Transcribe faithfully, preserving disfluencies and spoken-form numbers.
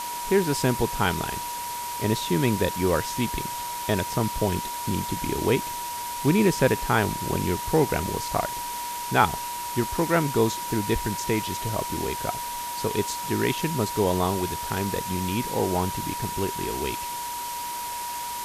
Here's a simple timeline, and assuming that you are sleeping and at some point need to be awake, we need to set a time when your program will start. Now, your program goes through different stages to help you wake up, so its duration must go along with the time that you need or want to be completely awake.